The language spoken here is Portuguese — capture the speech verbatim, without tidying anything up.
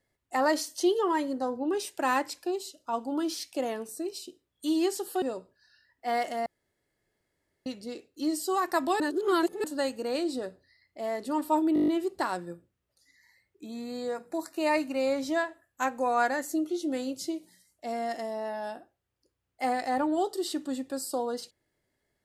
elas tinham ainda algumas práticas, algumas crenças, e isso foi... É, é, de, isso acabou dentro da igreja é, de uma forma inevitável. E porque a igreja agora simplesmente é, é, é, eram outros tipos de pessoas